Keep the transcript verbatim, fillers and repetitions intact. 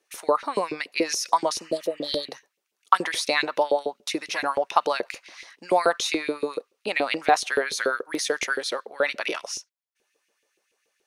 for whom is almost never made understandable to the general public, nor to, you know, investors or researchers or, or anybody else.